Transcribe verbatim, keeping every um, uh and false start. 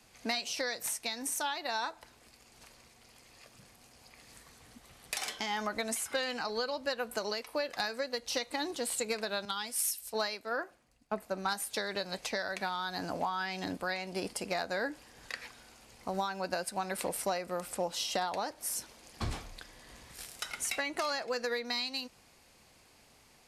Make sure it's skin side up. And we're going to spoon a little bit of the liquid over the chicken just to give it a nice flavor of the mustard and the tarragon and the wine and brandy together, along with those wonderful flavorful shallots. Sprinkle it with the remaining